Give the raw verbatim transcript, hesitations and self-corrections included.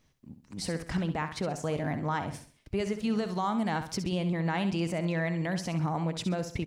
sort of coming back to us later in life. Because if you live long enough to be in your nineties and you're in a nursing home, which most people